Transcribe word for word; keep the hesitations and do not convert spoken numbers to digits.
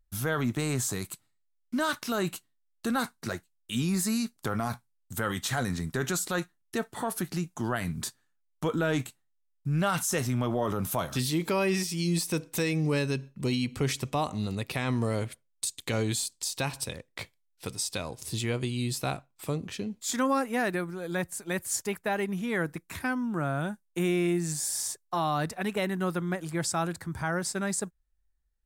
very basic. Not like, they're not like easy, they're not very challenging. They're just like, they're perfectly grand. But like, not setting my world on fire. Did you guys use the thing where the where you push the button and the camera goes static for the stealth? Did you ever use that function? Do you know what? Yeah, let's let's stick that in here. The camera is odd, and again, another Metal Gear Solid comparison, I suppose.